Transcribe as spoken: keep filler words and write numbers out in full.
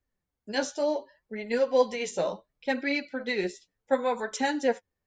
Neste renewable diesel can be produced from over ten different